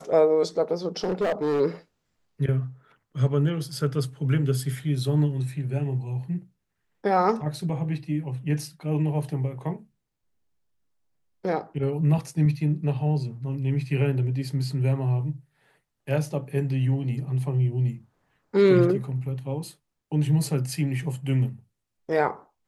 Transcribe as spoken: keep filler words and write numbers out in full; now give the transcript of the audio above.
Also ich glaube, das wird schon klappen. Ja, Habaneros ist halt das Problem, dass sie viel Sonne und viel Wärme brauchen. Ja, Tagsüber habe ich die auf, jetzt gerade noch auf dem Balkon. ja. Ja, und nachts nehme ich die nach Hause. Dann nehme ich die rein, damit die es ein bisschen wärmer haben. Erst ab Ende Juni, Anfang Juni, stelle ich die Mhm. komplett raus. Und ich muss halt ziemlich oft düngen. Ja.